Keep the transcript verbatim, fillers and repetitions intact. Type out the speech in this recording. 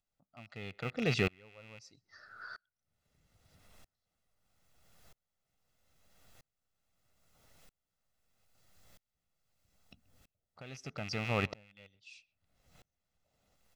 Aunque creo que les llovió o algo así. ¿Cuál es tu canción favorita de Billie Eilish?